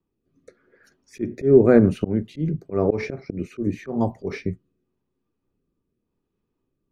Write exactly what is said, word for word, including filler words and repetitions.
Ces théorèmes sont utiles pour la recherche de solutions rapprochées.